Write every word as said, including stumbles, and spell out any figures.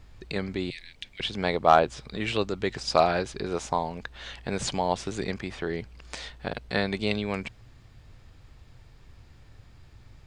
the M B in it, which is megabytes. Usually the biggest size is a song, and the smallest is the M P three. Uh, and again, you want to